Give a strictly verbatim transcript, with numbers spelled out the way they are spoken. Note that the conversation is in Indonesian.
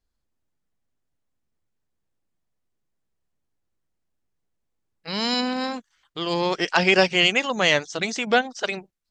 Hmm, lu i- akhir-akhir ini lumayan sering sih Bang, sering